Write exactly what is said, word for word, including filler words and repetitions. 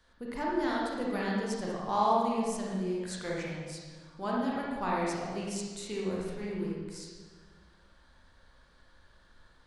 We come now to the grandest of all the Yosemite excursions, one that requires at least two or three weeks.